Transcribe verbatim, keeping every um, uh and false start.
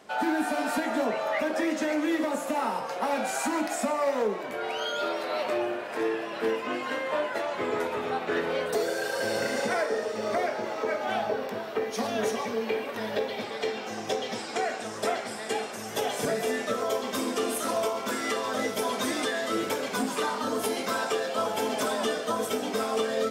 Give me some signal for D J Riva Star and Sweet Soul. Hey, hey, hey. Chum, chum. Hey, hey. Sexy girl, you just call me on it for me.